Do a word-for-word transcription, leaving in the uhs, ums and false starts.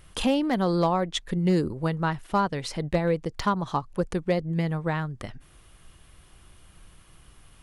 came in a large canoe when my fathers had buried the tomahawk with the red men around them.